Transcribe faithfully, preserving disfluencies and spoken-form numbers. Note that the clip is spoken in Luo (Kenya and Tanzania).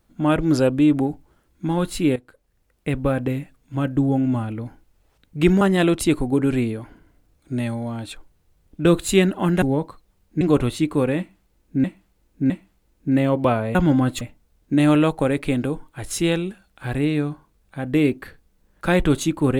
mar mzabibu ma ochiek e bade maduong' malo. Gima nyalo tieko godo riyo, ne owacho. Dok chien ondawuok, ningo to chikore, ne, ne, ne obaye. Tamo macho, ne olokore kendo, achiel, ariyo, adek, kae to chikore.